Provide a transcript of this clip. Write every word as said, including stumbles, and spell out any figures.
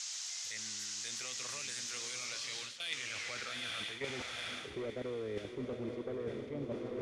en, dentro de otros roles dentro del gobierno de la Ciudad de Buenos Aires. En los cuatro años anteriores estuve a cargo de asuntos municipales de la región.